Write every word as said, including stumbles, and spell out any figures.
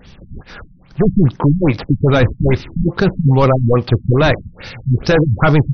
This is great because I stay focused on what I want to collect instead of having to